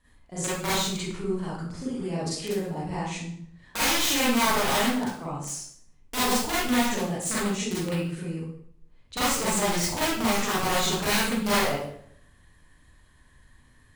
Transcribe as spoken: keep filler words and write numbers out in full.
as if wishing to prove how completely I was cured of my passion. I am sure now that I am not cross. It was quite natural that someone should be waiting for you, just as it is quite natural that I should grant from here